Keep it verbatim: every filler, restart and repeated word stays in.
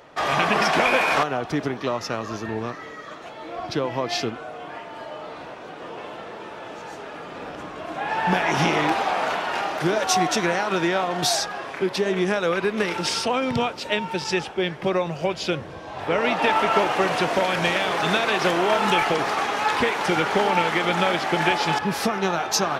And he's got it. I know, people in glass houses and all that. Joel Hodgson. Matty Hugh virtually took it out of the arms of Jamie Hellaway, didn't he? There's so much emphasis being put on Hodgson. Very difficult for him to find the out, and that is a wonderful kick to the corner given those conditions. Good fun at that time.